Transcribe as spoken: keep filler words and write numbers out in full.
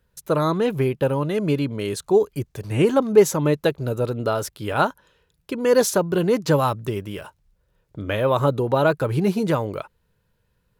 Restaurant में वेटरों ने मेरी मेज़ को इतने लंबे समय तक नज़रअंदाज़ किया कि मेरे सब्र ने जवाब दे दिया। मैं वहाँ दोबारा कभी नहीं जाऊँगा।